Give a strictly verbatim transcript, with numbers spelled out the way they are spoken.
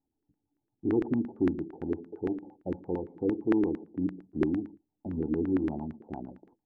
Looking through the telescope, I saw a circle of deep blue on a little round planet.